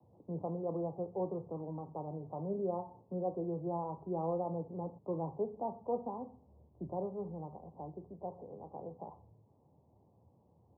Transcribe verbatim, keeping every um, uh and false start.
mi familia, voy a hacer otro estorbo más para mi familia, mira que ellos ya aquí ahora me... Todas estas cosas, quitároslos de la cabeza, hay que quitarse de la cabeza.